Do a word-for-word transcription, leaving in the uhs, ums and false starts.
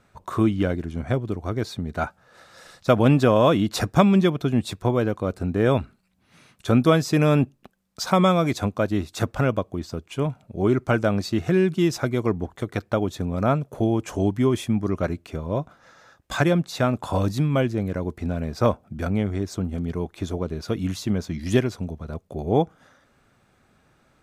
그 이야기를 좀 해보도록 하겠습니다. 자, 먼저 이 재판 문제부터 좀 짚어봐야 될 것 같은데요. 전두환 씨는 사망하기 전까지 재판을 받고 있었죠. 오일팔 당시 헬기 사격을 목격했다고 증언한 고 조비오 신부를 가리켜 파렴치한 거짓말쟁이라고 비난해서 명예훼손 혐의로 기소가 돼서 일 심에서 유죄를 선고받았고,